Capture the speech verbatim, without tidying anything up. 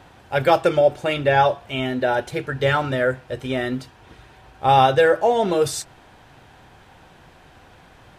I've got them all planed out and uh, tapered down there at the end. Uh, they're almost